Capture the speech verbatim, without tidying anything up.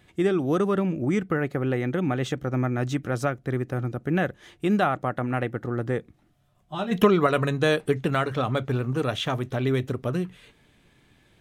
இதில் ஒருவரும் உயிர் பிழைக்கவில்லை என்று மலேசிய பிரதமர் நஜீப் ரசாக் தெரிவித்திருந்த பின்னர் இந்த ஆர்ப்பாட்டம் நடைபெற்றுள்ளது. ஆலைத்தொழில் வளமடைந்த எட்டு நாடுகள் அமைப்பிலிருந்து ரஷ்யாவை தள்ளி வைத்திருப்பது